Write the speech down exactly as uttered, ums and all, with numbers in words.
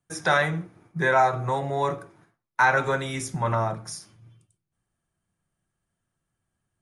This time there are no more Aragonese monarchs.